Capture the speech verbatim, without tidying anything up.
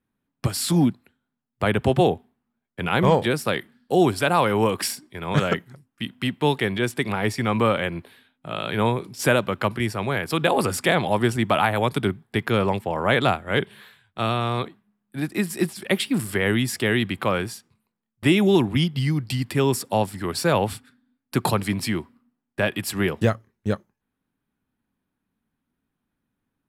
pursued by the popo. And I'm oh. just like, oh, is that how it works? You know, like pe- people can just take my I C number and, uh, you know, set up a company somewhere. So that was a scam, obviously, but I wanted to take her along for a ride, lah, right? Uh, it, it's, it's actually very scary because they will read you details of yourself to convince you that it's real. Yeah, yeah.